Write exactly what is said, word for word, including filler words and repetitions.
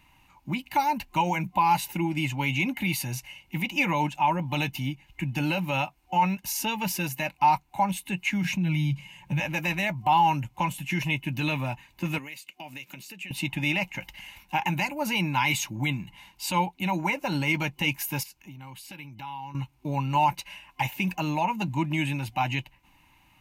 We can't go and pass through these wage increases if it erodes our ability to deliver on services that are constitutionally, that they're bound constitutionally to deliver to the rest of their constituency, to the electorate. Uh, and that was a nice win. So, you know, whether Labour takes this, you know, sitting down or not, I think a lot of the good news in this budget